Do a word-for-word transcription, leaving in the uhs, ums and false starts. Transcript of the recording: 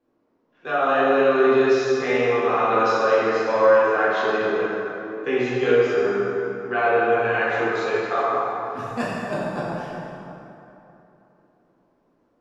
No, it literally just came about us, like, as far as actually the things you go through rather than the actual sitcom.